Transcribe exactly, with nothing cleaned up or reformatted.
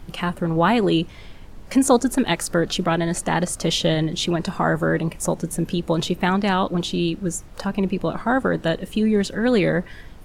Catherine Wiley consulted some experts. She brought in a statistician, and she went to Harvard and consulted some people. And she found out when she was talking to people at Harvard that a few years earlier,